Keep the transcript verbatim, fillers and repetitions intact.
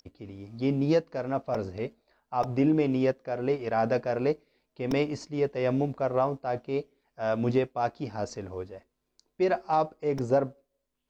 के लिए। ये नियत करना फ़र्ज़ है। आप दिल में नियत कर ले, इरादा कर ले कि मैं इसलिए तयम्मुम कर रहा हूँ ताकि मुझे पाकी हासिल हो जाए। फिर आप एक ज़रब